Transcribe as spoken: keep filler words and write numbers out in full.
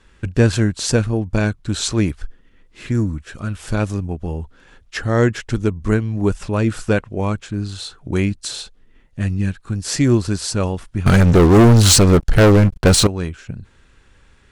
The desert settled back to sleep, huge, unfathomable, charged to the brim with life that watches, waits, and yet conceals itself behind the ruins of apparent desolation.